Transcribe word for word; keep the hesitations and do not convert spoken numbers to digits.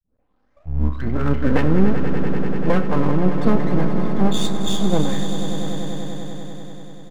La nuit, moi pendant longtemps qu'une apparence sous la mer.